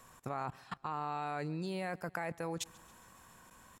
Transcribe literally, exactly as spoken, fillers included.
а не какая-то очень